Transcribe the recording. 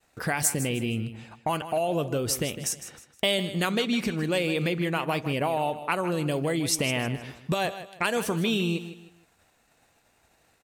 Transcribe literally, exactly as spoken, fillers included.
procrastinating on all of those things. And now maybe you can relate, and maybe you're not like me at all. I don't really know where you stand, but I know for me,